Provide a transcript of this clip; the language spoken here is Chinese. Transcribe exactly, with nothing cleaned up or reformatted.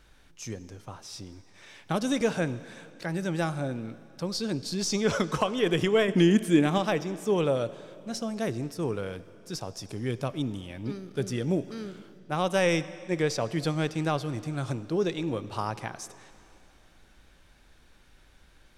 卷的发型，然后就是一个很感觉怎么讲，很同时很知心又很狂野的一位女子。然后她已经做了，那时候应该已经做了至少几个月到一年的节目。嗯嗯嗯、然后在那个小剧中会听到说，你听了很多的英文 podcast。